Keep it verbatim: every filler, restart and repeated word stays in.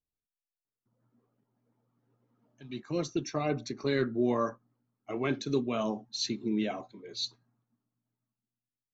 And because the tribes declared war, I went to the well, seeking the alchemist.